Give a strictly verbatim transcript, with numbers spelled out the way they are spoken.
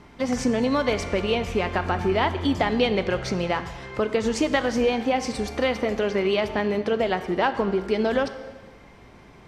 Es el sinónimo de experiencia, capacidad y también de proximidad, porque sus siete residencias y sus tres centros de día están dentro de la ciudad, convirtiéndolos